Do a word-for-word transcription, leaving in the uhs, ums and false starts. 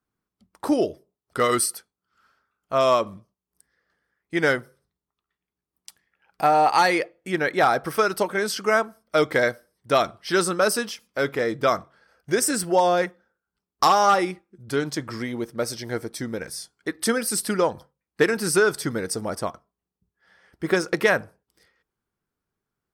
Cool, Ghost. Um, you know, uh, I, you know, yeah, I prefer to talk on Instagram. Okay, done. She doesn't message. Okay, done. This is why I don't agree with messaging her for two minutes. It, two minutes is too long. They don't deserve two minutes of my time. Because, again,